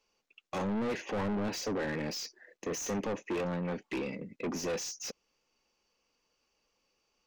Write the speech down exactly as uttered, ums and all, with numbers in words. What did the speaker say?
Only formless awareness, the simple feeling of being, exists.